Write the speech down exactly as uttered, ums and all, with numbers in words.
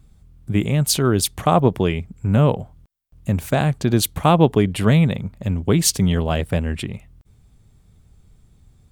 The answer is probably no. In fact, it is probably draining and wasting your life energy.